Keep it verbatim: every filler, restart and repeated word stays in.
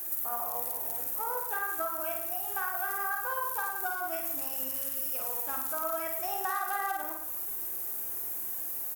Oh, oh, come go with me, my love. Oh, come go with me. Oh, come go with me, my love.